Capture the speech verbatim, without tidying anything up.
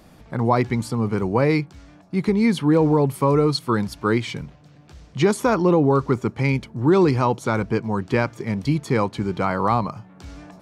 and wiping some of it away, you can use real-world photos for inspiration. Just that little work with the paint really helps add a bit more depth and detail to the diorama.